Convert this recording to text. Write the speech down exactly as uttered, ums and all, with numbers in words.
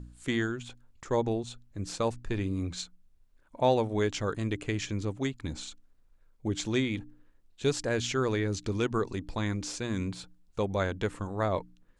fears, troubles, and self-pityings, all of which are indications of weakness, which lead, just as surely as deliberately planned sins, though by a different route,